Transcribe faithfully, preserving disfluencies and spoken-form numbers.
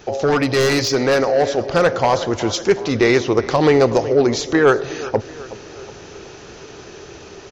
forty days, and then also Pentecost, which was fifty days with the coming of the Holy Spirit.